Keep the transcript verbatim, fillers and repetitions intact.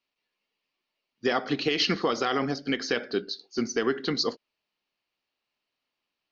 Their application for asylum has been accepted, since they are victims of